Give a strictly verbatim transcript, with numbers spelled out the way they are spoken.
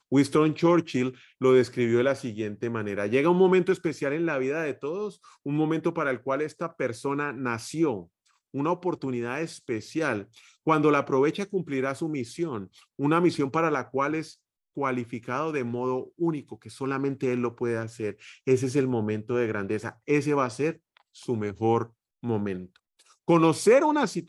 Winston Churchill lo describió de la siguiente manera: llega un momento especial en la vida de todos, un momento para el cual esta persona nació, una oportunidad especial. Cuando la aprovecha, cumplirá su misión, una misión para la cual es cualificado de modo único, que solamente él lo puede hacer. Ese es el momento de grandeza. Ese va a ser su mejor momento. Conocer una situación